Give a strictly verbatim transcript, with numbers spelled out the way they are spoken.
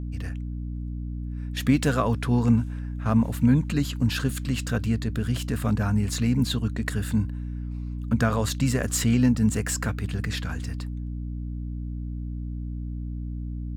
Spätere Autoren haben auf mündlich und schriftlich tradierte Berichte von Daniels Leben zurückgegriffen und daraus diese erzählenden sechs Kapitel gestaltet.